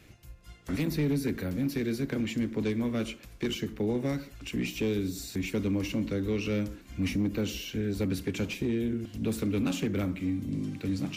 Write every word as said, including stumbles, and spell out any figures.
Więcej ryzyka. Więcej ryzyka musimy podejmować w pierwszych połowach, oczywiście z świadomością tego, że musimy też zabezpieczać dostęp do naszej bramki. To nie znaczy,